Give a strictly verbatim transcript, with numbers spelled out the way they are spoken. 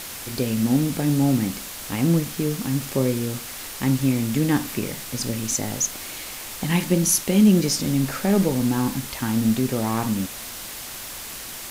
Today, moment by moment, I am with you, I'm for you, I'm here, and do not fear, is what he says. And I've been spending just an incredible amount of time in Deuteronomy.